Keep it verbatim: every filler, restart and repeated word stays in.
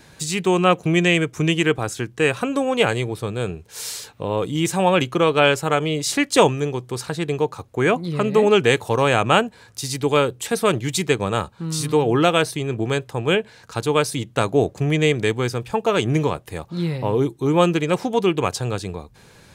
지지도나 국민의힘의 분위기를 봤을 때 한동훈이 아니고서는 어, 이 상황을 이끌어갈 사람이 실제 없는 것도 사실인 것 같고요. 예. 한동훈을 내걸어야만 지지도가 최소한 유지되거나 음. 지지도가 올라갈 수 있는 모멘텀을 가져갈 수 있다고 국민의힘 내부에서는 평가가 있는 것 같아요. 예. 어, 의원들이나 후보들도 마찬가지인 것 같고.